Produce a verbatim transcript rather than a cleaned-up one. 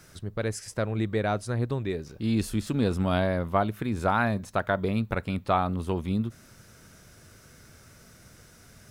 Me parece que estarão liberados na Redondeza. Isso, isso mesmo. É, vale frisar, é, destacar bem para quem está nos ouvindo,